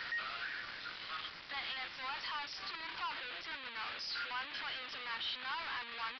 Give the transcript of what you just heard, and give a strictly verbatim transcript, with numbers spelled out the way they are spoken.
The airport has two public terminals, one for international and one